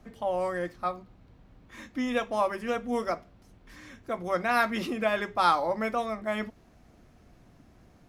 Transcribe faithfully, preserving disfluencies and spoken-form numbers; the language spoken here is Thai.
พอไงครับพี่จะพอไปช่วยพูดกับกับหัวหน้าพี่ได้หรือเปล่าว่าไม่ต้องไง